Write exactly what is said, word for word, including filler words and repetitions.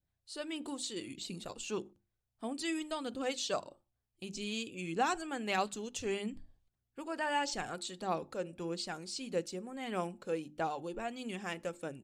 生命故事与性少数、同志运动的推手，以及与拉子们聊族群。如果大家想要知道更多详细的节目内容，可以到微叛逆女孩的粉